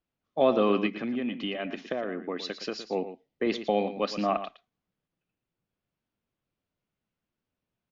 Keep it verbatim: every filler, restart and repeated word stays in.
Although the community and the ferry were successful, baseball was not.